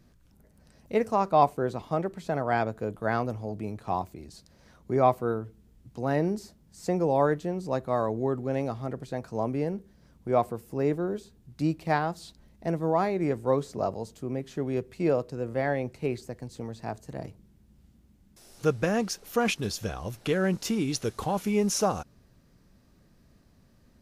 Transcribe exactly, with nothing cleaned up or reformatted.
eight o'clock offers one hundred percent Arabica ground and whole bean coffees. We offer blends, single origins like our award-winning one hundred percent Colombian. We offer flavors, decafs, and a variety of roast levels to make sure we appeal to the varying tastes that consumers have today. The bag's freshness valve guarantees the coffee inside